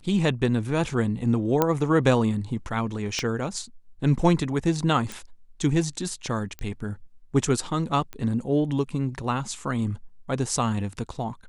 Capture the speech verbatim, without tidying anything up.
He had been a veteran in the War of the Rebellion, he proudly assured us, and pointed with his knife to his discharge paper, which was hung up in an old-looking glass frame by the side of the clock.